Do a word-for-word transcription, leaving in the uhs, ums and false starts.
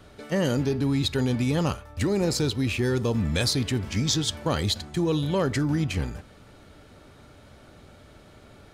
and into Eastern Indiana. Join us as we share the message of Jesus Christ to a larger region.